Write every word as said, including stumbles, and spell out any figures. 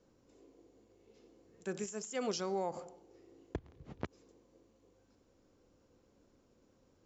да ты совсем уже лох